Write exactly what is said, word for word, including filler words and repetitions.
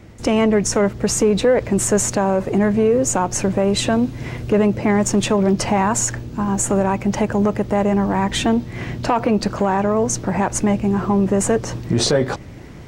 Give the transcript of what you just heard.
Standard sort of procedure. It consists of interviews, observation, giving parents and children tasks uh, so that I can take a look at that interaction, talking to collaterals, perhaps making a home visit. You say